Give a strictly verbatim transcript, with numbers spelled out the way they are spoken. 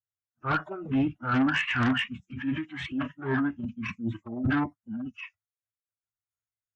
Secondly, Irish Church is divided to see Mary in his older age.